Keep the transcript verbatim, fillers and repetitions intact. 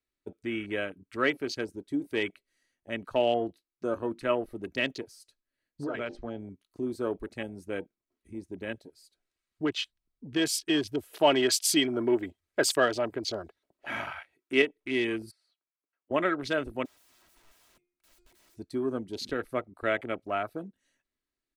the uh, Dreyfus has the toothache and called the hotel for the dentist. So right. that's when Clouseau pretends that he's the dentist. Which, this is the funniest scene in the movie, as far as I'm concerned. It is one hundred percent of the fun. The two of them just start fucking cracking up laughing.